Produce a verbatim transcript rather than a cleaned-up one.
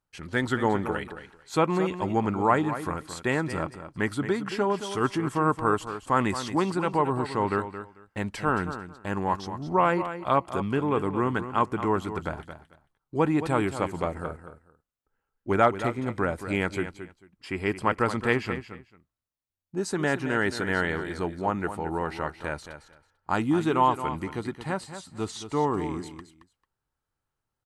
Things are going great. Suddenly, a woman right in front stands up, makes a big show of searching for her purse, finally swings it up over her shoulder, and turns and walks right up the middle of the room and out the doors at the back. What do you tell yourself about her? Without taking a breath, he answered, "She hates my presentation." This imaginary scenario is a wonderful Rorschach test. I use it often because it tests the stories